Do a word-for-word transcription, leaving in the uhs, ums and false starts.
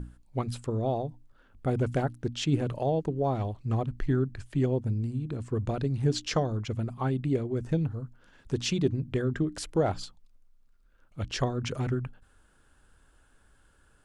once for all, by the fact that she had all the while not appeared to feel the need of rebutting his charge of an idea within her that she didn't dare to express, a charge uttered